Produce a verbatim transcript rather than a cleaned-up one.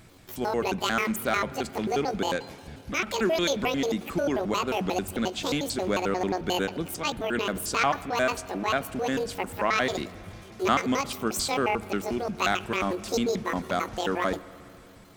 Florida down south just a little bit. Not going to really bring any cooler weather, but it's going to change the weather a little bit. It looks like we're going to have southwest and west winds for Friday. Not much for surf. There's a little background teeny bump out there right